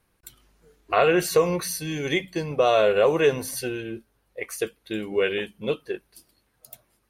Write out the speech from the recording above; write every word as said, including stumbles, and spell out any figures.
All songs written by Lawrence except where noted.